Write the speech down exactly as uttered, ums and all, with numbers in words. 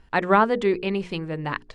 I'd rather do anything than that.